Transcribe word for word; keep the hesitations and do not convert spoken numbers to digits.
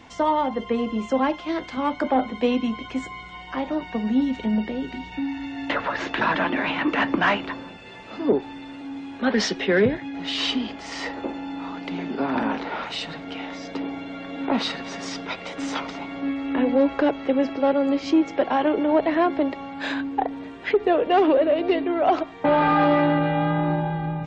saw the baby, so I can't talk about the baby because I don't believe in the baby. There was blood on her hand that night. Who? Mother Superior? The sheets. Oh, dear God. I should have guessed. I should have suspected something. I woke up, there was blood on the sheets, but I don't know what happened. I, I don't know what I did wrong.